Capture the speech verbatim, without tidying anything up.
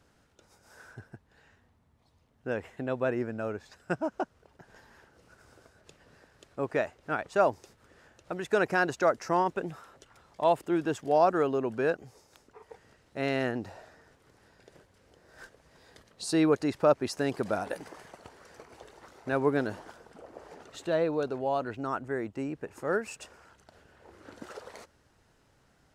Look, nobody even noticed. Okay, all right, so I'm just gonna kind of start tromping off through this water a little bit and see what these puppies think about it. Now we're gonna stay where the water's not very deep at first.